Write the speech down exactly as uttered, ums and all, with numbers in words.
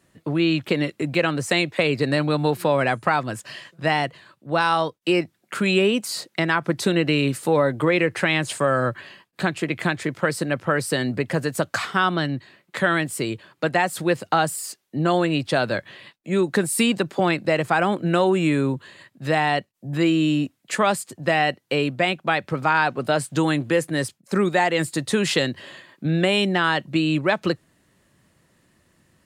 we can get on the same page and then we'll move forward, I promise, that while it creates an opportunity for greater transfer country to country, person to person, because it's a common currency, but that's with us knowing each other. You concede the point that if I don't know you, that the trust that a bank might provide with us doing business through that institution may not be replicated.